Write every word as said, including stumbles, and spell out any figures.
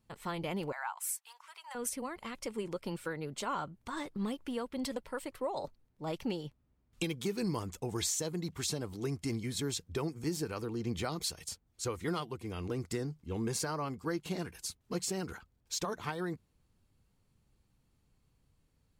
find anywhere else, including those who aren't actively looking for a new job, but might be open to the perfect role, like me. In a given month, over seventy percent of LinkedIn users don't visit other leading job sites. So if you're not looking on LinkedIn, you'll miss out on great candidates, like Sandra. Start hiring.